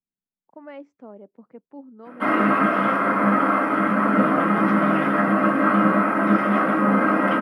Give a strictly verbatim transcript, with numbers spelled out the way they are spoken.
Como é a história? Porque por nome, assim, eu não lembro.